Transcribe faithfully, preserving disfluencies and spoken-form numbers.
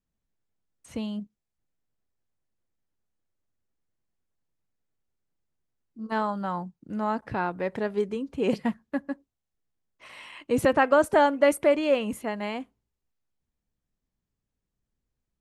Sim. Não, não, não acaba, é pra vida inteira. E você tá gostando da experiência, né?